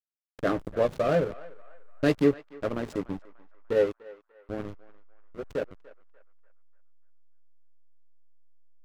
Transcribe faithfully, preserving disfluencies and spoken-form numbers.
down for Bluff Side. Thank you. Have a nice evening, day, morning, whichever.